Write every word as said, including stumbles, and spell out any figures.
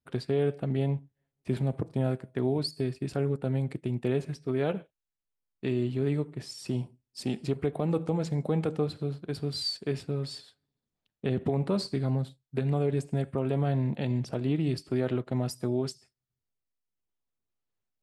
crecer también, si es una oportunidad que te guste, si es algo también que te interesa estudiar, eh, yo digo que sí, sí, siempre y cuando tomes en cuenta todos esos, esos, esos eh, puntos, digamos, de- no deberías tener problema en, en salir y estudiar lo que más te guste.